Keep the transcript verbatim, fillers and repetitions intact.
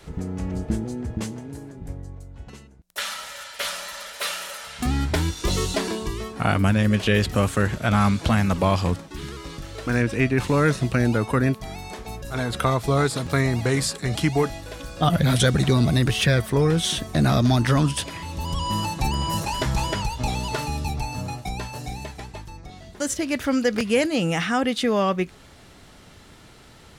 Hi, my name is Jace Puffer, and I'm playing the bajo. My name is A J Flores. I'm playing the accordion. My name is Carl Flores. I'm playing bass and keyboard. All right, how's everybody doing? My name is Chad Flores, and I'm on drums. Let's take it from the beginning. How did you all be?